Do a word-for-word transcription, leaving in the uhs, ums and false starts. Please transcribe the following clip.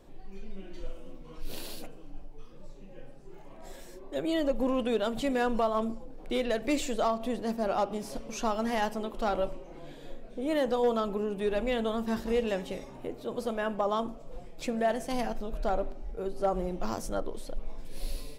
Yenə də qürur duyuram ki, mənim balam deyirlər beş yüz altı yüz nəfər uşağın həyatını qutarıb. Yenə də onunla qürur duyuram, yenə də ona fəxr edirəm ki, heç olmasa mənim balam kimlərinsə həyatını qutarıb öz canının bahasına da olsa.